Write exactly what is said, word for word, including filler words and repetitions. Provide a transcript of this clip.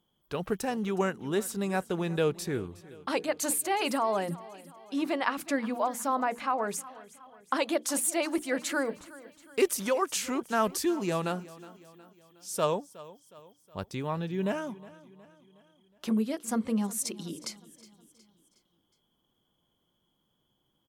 Don't pretend you weren't listening at the window, too. I get to stay, Talon. Even after you all saw my powers, I get to stay with your troop. It's your troop now, too, Leona. So, what do you want to do now? Can we get something else to eat?